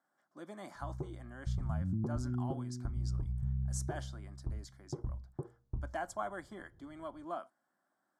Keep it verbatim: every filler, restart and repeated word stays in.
Living a healthy and nourishing life doesn't always come easily, especially in today's crazy world. But that's why we're here, doing what we love.